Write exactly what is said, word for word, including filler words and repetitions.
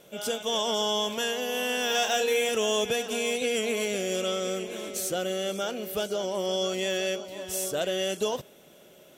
انتقام علی رو بگیرن، سر من فدای سر دختر